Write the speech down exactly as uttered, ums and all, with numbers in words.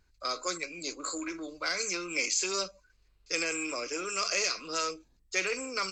uh, có những nhiều cái khu để buôn bán như ngày xưa, cho nên mọi thứ nó ế ẩm hơn. Cho đến năm